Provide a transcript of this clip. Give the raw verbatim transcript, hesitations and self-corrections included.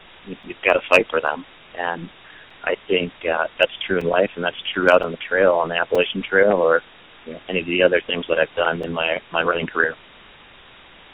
you've got to fight for them. And I think uh, that's true in life, and that's true out on the trail, on the Appalachian Trail, or you know, any of the other things that I've done in my, my running career.